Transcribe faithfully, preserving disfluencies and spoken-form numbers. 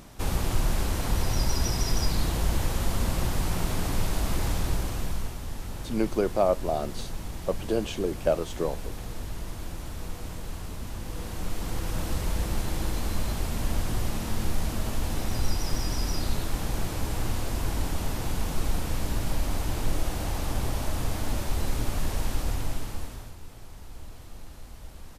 Nuclear power plants are potentially catastrophic.